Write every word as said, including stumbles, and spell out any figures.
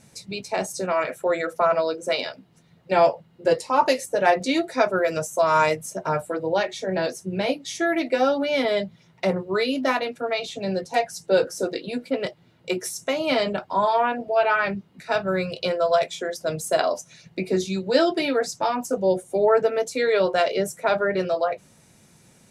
to be tested on it for your final exam. Now, the topics that I do cover in the slides uh, for the lecture notes, make sure to go in and read that information in the textbook so that you can expand on what I'm covering in the lectures themselves, because you will be responsible for the material that is covered in the lecture.